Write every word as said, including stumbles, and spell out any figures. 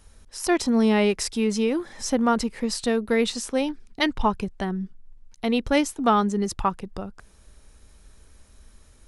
"Certainly I excuse you," said Monte Cristo graciously, "and pocket them." And he placed the bonds in his pocket-book.